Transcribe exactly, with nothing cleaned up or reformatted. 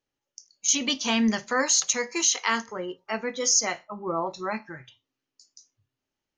She became the first Turkish athlete ever to set a world record.